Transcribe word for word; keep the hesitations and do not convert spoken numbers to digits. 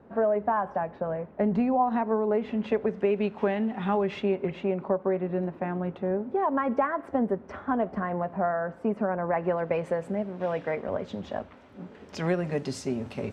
really fast, actually. And do you all have a relationship with baby Quinn? How is she, is she incorporated in the family too? Yeah, my dad spends a ton of time with her, sees her on a regular basis, and they have a really great relationship. It's really good to see you, Kate.